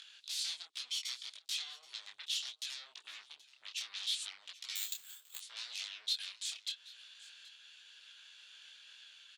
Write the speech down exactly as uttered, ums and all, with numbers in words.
The servant then struck up a tune in the richly toned organ which always formed a part of Valjean's outfit.